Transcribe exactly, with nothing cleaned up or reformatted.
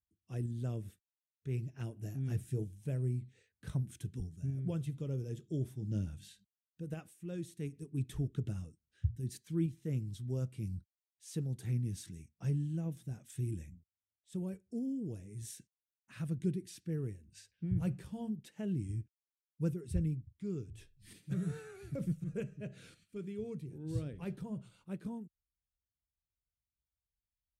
I love being out there. Mm. I feel very comfortable there. Mm. Once you've got over those awful nerves. But that flow state that we talk about, those three things working simultaneously, I love that feeling. So I always have a good experience. Mm. I can't tell you whether it's any good for the audience. Right. I can't, I can't